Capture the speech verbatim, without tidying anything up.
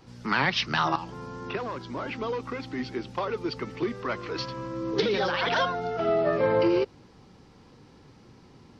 Marshmallow. Kellogg's Marshmallow Krispies is part of this complete breakfast. Do you like them?